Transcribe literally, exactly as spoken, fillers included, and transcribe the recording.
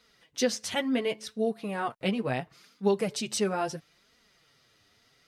Just ten minutes walking out anywhere will get you two hours of